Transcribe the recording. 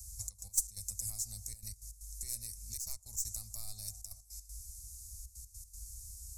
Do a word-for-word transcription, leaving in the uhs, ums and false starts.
sähköpostiin, että tehdään sellainen pieni, pieni lisäkurssi tämän päälle, että